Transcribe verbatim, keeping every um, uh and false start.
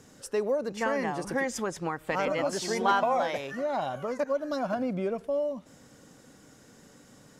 They were the trend. No, no. Just hers few... was more fitted. It's lovely. Yeah, but wasn't my honey beautiful?